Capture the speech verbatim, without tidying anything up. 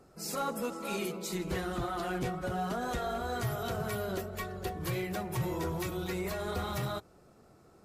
सब किछ जानदा बिन बोलिया